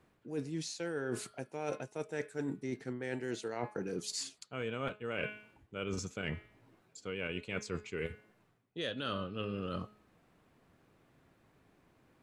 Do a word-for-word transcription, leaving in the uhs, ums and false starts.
with you serve, I thought I thought that couldn't be commanders or operatives. Oh, you know what? You're right. That is the thing. So yeah, you can't serve Chewie. Yeah, no, no, no, no.